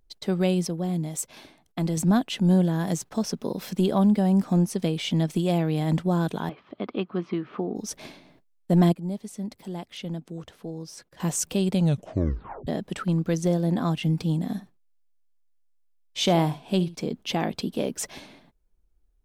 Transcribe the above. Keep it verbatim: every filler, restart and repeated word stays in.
to raise awareness and as much moolah as possible for the ongoing conservation of the area and wildlife at Iguazu Falls, the magnificent collection of waterfalls cascading across between Brazil and Argentina. Cher hated charity gigs,